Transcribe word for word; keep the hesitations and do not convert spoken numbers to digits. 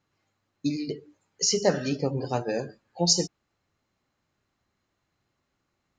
Il s'établit comme graveur, concepteur.